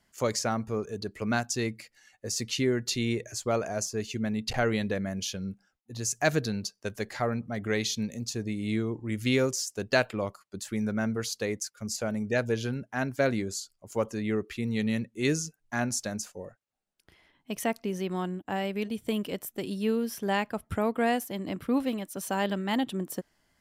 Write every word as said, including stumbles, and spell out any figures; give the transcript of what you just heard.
for example, a diplomatic, a security, as well as a humanitarian dimension. It is evident that the current migration into the E U reveals the deadlock between the member states concerning their vision and values of what the European Union is and stands for. Exactly, Simon. I really think it's the E U's lack of progress in improving its asylum management system